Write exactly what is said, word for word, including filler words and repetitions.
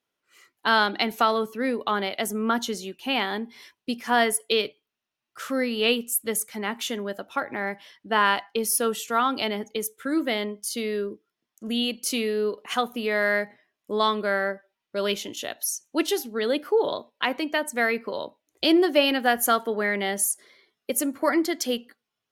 um, and follow through on it as much as you can, because it creates this connection with a partner that is so strong and it is proven to lead to healthier, longer relationships, which is really cool. I think that's very cool. In the vein of that self-awareness, it's important to take